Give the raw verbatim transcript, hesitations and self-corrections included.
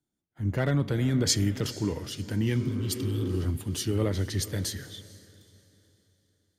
Encara no tenien decidit els colors i tenien previst dividir-los en funció de les existències.